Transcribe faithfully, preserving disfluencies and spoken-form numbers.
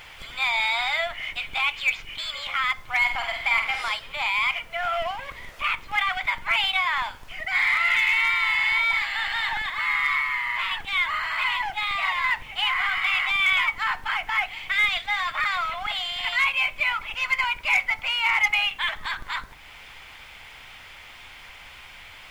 No? Is that your steamy hot breath on the back of my neck? No! That's what I was afraid of! Back up! Back up! It won't back up! Shut up, my leg! I love Halloween! I do too, even though it scares the pee out of me!